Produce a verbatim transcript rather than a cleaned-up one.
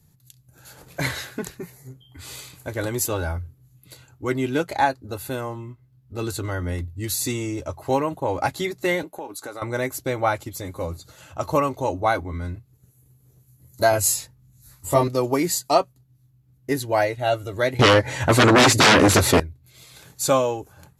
Okay, let me slow down. When you look at the film The Little Mermaid, you see a quote-unquote, I keep saying quotes because I'm going to explain why I keep saying quotes, a quote-unquote white woman that's from the waist up is white, have the red hair, and from the waist down is a fin. So